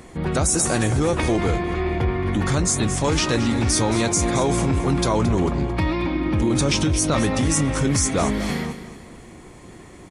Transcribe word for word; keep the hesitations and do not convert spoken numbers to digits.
Das ist eine Hörprobe. Du kannst den vollständigen Song jetzt kaufen und downloaden. Du unterstützt damit diesen Künstler.